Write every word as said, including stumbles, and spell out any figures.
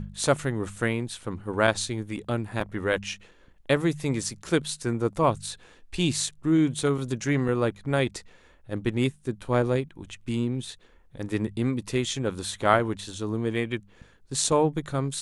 suffering refrains from harassing the unhappy wretch. Everything is eclipsed in the thoughts. Peace broods over the dreamer like night, and beneath the twilight which beams, and in imitation of the sky which is illuminated, the soul becomes